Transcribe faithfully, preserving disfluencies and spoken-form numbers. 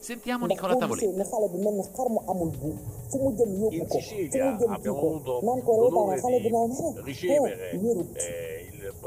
Sentiamo Nicola Tavoletti. In Sicilia abbiamo avuto l'onore di ricevere eh, il